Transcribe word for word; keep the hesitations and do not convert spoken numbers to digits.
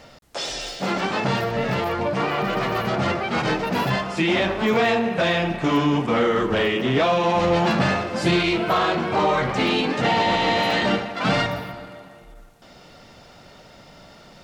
C F U N Vancouver Radio, C F U N fourteen ten.